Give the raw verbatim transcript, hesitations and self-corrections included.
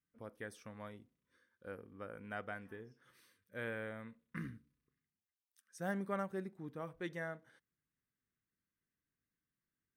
پادکست شمایی و نبنده. سعی میکنم خیلی کوتاه بگم.